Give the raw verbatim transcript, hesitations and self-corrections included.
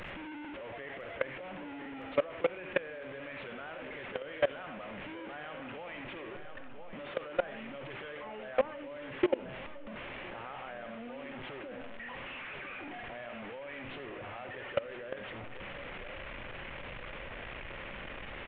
Ok, perfecto. Solo acuérdese de mencionar que se oiga el AMBA. I am going to. No solo el I, sino que se oiga I am going to. Ajá, I am going to. I am going to. Ajá, que se oiga eso.